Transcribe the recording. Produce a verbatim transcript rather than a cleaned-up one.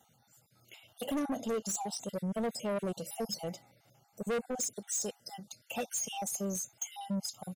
Economically exhausted and militarily defeated, the rebels accepted Caxias's terms of